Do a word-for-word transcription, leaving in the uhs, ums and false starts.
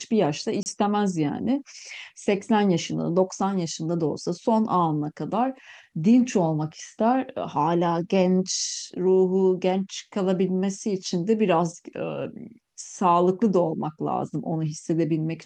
hiçbir yaşta istemez yani. seksen yaşında, doksan yaşında da olsa son anına kadar dinç olmak ister. Hala genç, ruhu genç kalabilmesi için de biraz e, sağlıklı da olmak lazım onu hissedebilmek